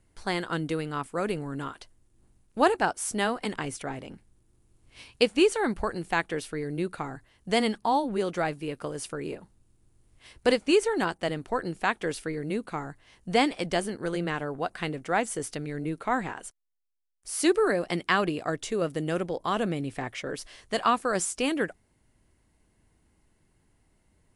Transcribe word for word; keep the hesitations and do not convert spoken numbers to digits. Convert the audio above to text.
plan on doing off-roading or not. What about snow and ice riding? If these are important factors for your new car, then an all-wheel drive vehicle is for you. But if these are not that important factors for your new car, then it doesn't really matter what kind of drive system your new car has. Subaru and Audi are two of the notable auto manufacturers that offer a standard